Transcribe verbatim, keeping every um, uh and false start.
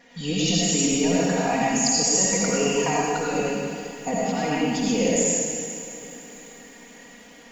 You should see the other kind specifically how good at finding he is.